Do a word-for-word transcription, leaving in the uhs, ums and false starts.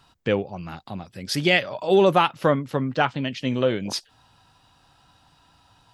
built on that on that thing. So yeah, all of that from from Daphne mentioning loons.